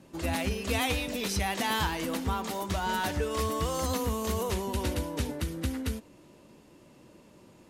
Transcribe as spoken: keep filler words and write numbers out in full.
Gai gai mishadayo mambo bado.